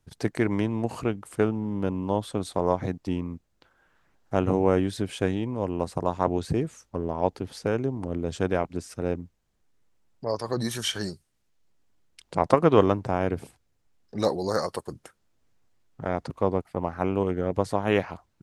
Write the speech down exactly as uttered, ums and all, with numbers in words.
تفتكر مين مخرج فيلم الناصر صلاح الدين؟ هل هو يوسف شاهين ولا صلاح أبو سيف ولا عاطف سالم ولا شادي عبد السلام؟ اعتقد يوسف شاهين. تعتقد ولا أنت عارف؟ لا والله اعتقد. اعتقادك في محله، إجابة صحيحة.